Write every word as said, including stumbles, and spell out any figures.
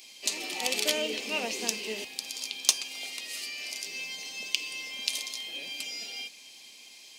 Esto va bastante.